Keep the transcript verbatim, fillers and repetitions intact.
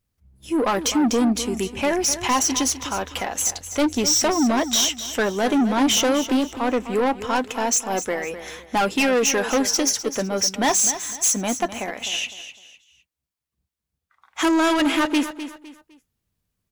You are tuned in to the Paris Passages podcast. Thank you so much for letting my show be a part of your podcast library. Now here is your hostess with the most mess, Samantha Parrish. Hello and happy...